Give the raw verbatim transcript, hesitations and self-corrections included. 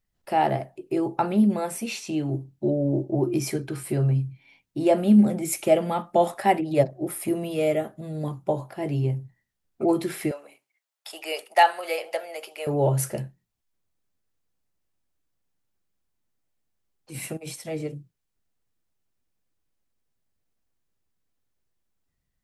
Cara, eu, a minha irmã assistiu o, o, esse outro filme. E a minha irmã disse que era uma porcaria. O filme era uma porcaria. O outro filme. Que, ganha- da mulher, da menina que ganhou o Oscar. De filme estrangeiro.